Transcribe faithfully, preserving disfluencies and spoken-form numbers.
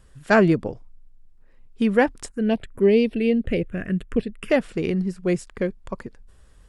Valuable. He wrapped the nut gravely in paper and put it carefully in his waistcoat pocket.